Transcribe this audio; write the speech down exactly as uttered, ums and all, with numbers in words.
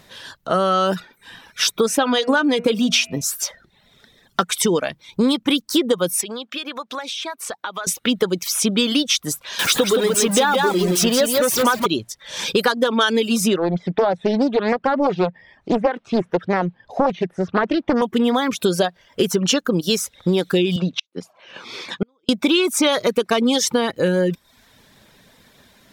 что самое главное – это личность актера. Не прикидываться, не перевоплощаться, а воспитывать в себе личность, чтобы, чтобы на тебя, тебя было интересно, интересно смотреть. И когда мы анализируем ситуацию и видим, на кого же из артистов нам хочется смотреть, то мы понимаем, что за этим человеком есть некая личность. И третье – это, конечно,